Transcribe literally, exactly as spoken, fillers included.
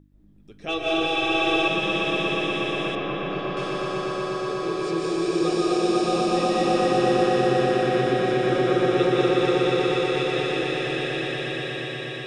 The count.